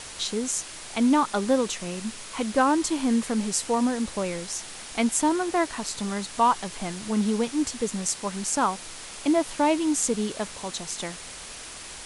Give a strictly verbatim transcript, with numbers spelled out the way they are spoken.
Riches, and not a little trade, had gone to him from his former employers, and some of their customers bought of him when he went into business for himself in the thriving city of Colchester.